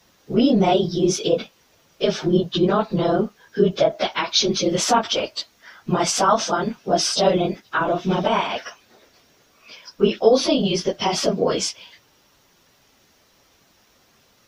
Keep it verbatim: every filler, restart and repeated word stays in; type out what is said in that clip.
We may use it if we do not know who did the action to the subject. My cell phone was stolen out of my bag. We also use the passive voice